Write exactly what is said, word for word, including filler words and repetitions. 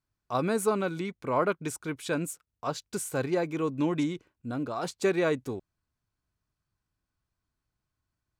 ಅಮೆಜಾ಼ನಲ್ಲಿ product descriptions ಅಷ್ಟ್ ಸರ್ಯಾಗಿರೋದ್ ನೋಡಿ ನಂಗ್ ಆಶ್ಚರ್ಯ ಆಯ್ತು.